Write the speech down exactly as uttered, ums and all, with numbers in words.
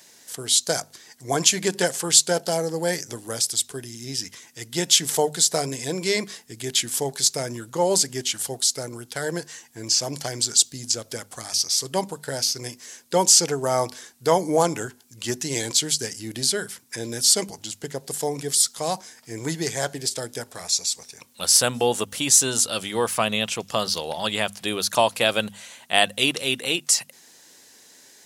first step. Once you get that first step out of the way, the rest is pretty easy. It gets you focused on the end game. It gets you focused on your goals. It gets you focused on retirement. And sometimes it speeds up that process. So don't procrastinate. Don't sit around. Don't wonder. Get the answers that you deserve. And it's simple. Just pick up the phone, give us a call, and we'd be happy to start that process with you. Assemble the pieces of your financial puzzle. All you have to do is call Kevin at eight eight eight